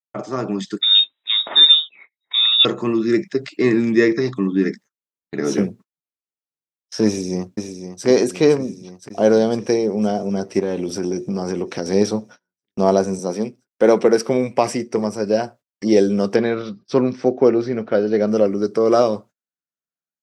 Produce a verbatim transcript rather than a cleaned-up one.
¿sabes? Como si tú estar con luz directa, que- en indirecta que con luz directa, creo yo. Sí. Sí, sí, sí. Sí, sí, sí. Es que, es que, Sí, sí, sí. a ver, obviamente una, una tira de luces L E D no hace lo que hace eso, no da la sensación, pero, pero es como un pasito más allá y el no tener solo un foco de luz, sino que vaya llegando la luz de todo lado,